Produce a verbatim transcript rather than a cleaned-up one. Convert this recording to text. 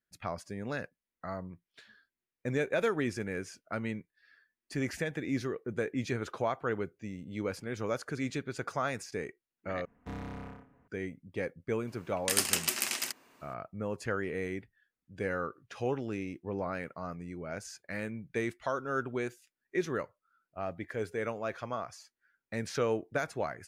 it's Palestinian land. Um, and the other reason is, I mean, to the extent that Israel, that Egypt has cooperated with the U S and Israel, that's because Egypt is a client state. Uh, they get billions of dollars in uh, military aid. They're totally reliant on the U S, and they've partnered with Israel uh, because they don't like Hamas. And so that's why.